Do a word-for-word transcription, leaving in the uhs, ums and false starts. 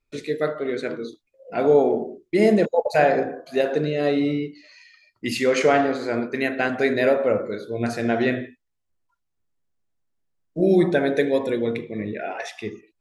pues qué factory, o sea, pues hago bien de, o sea, pues, ya tenía ahí dieciocho años, o sea, no tenía tanto dinero, pero pues una cena bien. Uy, también tengo otra igual que con ella. Ah, es que